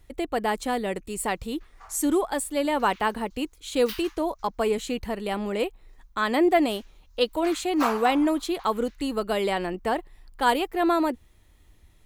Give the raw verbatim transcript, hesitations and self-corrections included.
पदाच्या लढतीसाठी सुरू असलेल्या वाटाघाटीत शेवटी तो अपयशी ठरल्यामुळे, आनंदने एकोणीसशे नवव्याण्णऊची आवृत्ती वगळल्यानंतर कार्यक्रमामध्ये.